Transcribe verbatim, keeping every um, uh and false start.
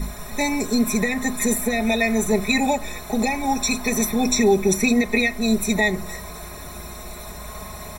Инцидентът с Малена Замфирова. Кога научихте за случилото се и неприятния инцидент?